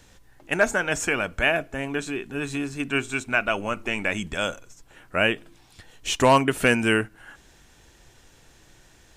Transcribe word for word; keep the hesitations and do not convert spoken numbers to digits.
And that's not necessarily a bad thing. There's just, there's just, there's just not that one thing that he does, right? Strong defender.